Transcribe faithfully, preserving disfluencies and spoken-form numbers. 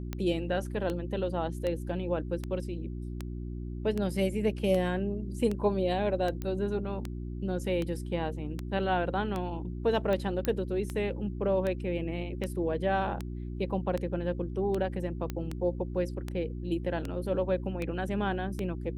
tiendas que realmente los abastezcan, igual pues por si, pues no sé si se quedan sin comida de verdad, entonces uno, no sé ellos qué hacen. O sea, la verdad no, pues aprovechando que tú tuviste un profe que viene, que estuvo allá, que compartió con esa cultura, que se empapó un poco, pues porque literal no solo fue como ir una semana, sino que